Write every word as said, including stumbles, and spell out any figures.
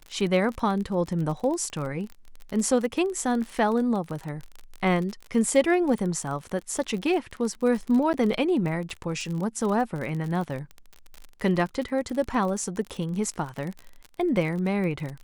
She thereupon told him the whole story, and so the king's son fell in love with her, and, considering with himself that such a gift was worth more than any marriage portion whatsoever in another, conducted her to the palace of the king his father, and there married her.